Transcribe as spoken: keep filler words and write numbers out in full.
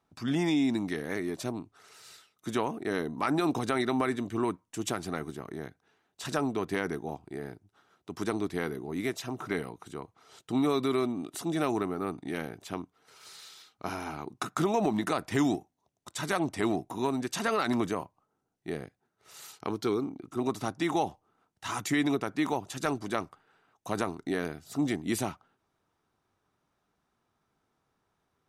불리는 게, 예, 참, 그죠? 예, 만년거장 이런 말이 좀 별로 좋지 않잖아요. 그죠? 예. 차장도 돼야 되고, 예. 또 부장도 돼야 되고, 이게 참 그래요. 그죠? 동료들은 승진하고 그러면은, 예, 참, 아, 그, 그런 건 뭡니까? 대우. 차장 대우. 그거는 이제 차장은 아닌 거죠. 예. 아무튼, 그런 것도 다 띄고, 다 뒤에 있는 거 다 띄고, 차장, 부장, 과장, 예, 승진, 이사.